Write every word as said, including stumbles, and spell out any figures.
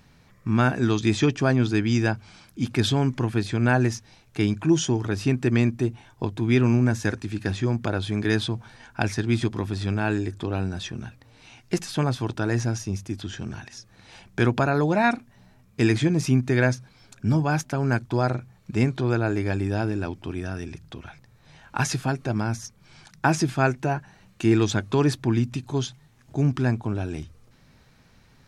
ma, los dieciocho años de vida y que son profesionales que incluso recientemente obtuvieron una certificación para su ingreso al Servicio Profesional Electoral Nacional. Estas son las fortalezas institucionales. Pero para lograr elecciones íntegras no basta un actuar dentro de la legalidad de la autoridad electoral. Hace falta más. Hace falta que los actores políticos cumplan con la ley.